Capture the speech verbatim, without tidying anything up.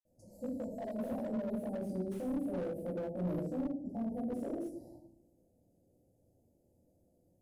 solution for, for reclamation purposes.